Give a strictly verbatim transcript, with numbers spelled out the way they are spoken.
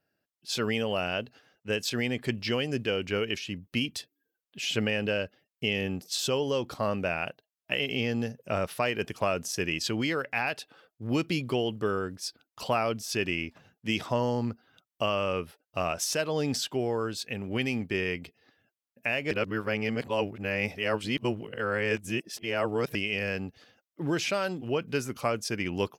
Serena Ladd that Serena could join the dojo if she beat Shamanda in solo combat in a fight at the Cloud City. So we are at Whoopi Goldberg's Cloud City, the home of uh, settling scores and winning big. And Rashawn, what does the Cloud City look